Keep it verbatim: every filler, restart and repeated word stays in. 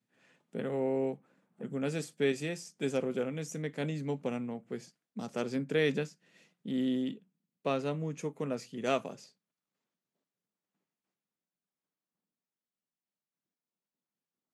Pero algunas especies desarrollaron este mecanismo para no, pues, matarse entre ellas y pasa mucho con las jirafas.